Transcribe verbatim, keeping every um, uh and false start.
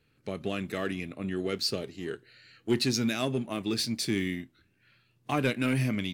by Blind Guardian on your website here, which is an album I've listened to I don't know how many